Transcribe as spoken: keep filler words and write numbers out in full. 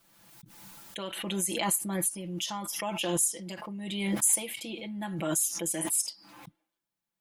Dort wurde sie erstmals neben Charles Rogers in der Komödie "Safety in Numbers" besetzt.